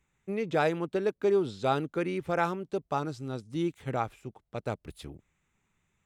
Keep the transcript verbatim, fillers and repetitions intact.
پننہِ جایہِ مُتعلِق کٔرِو زانٛکٲری فراہم تہٕ پانَس نزدیٖک ہیڈ آفسُک پتاہ پرٛژھِو۔